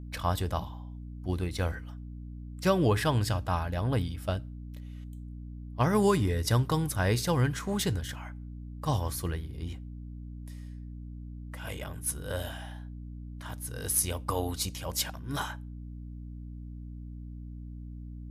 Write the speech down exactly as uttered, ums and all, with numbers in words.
察觉到不对劲儿了，将我上下打量了一番，而我也将刚才萧然出现的事儿告诉了爷爷。看样子他这是要勾起条墙了。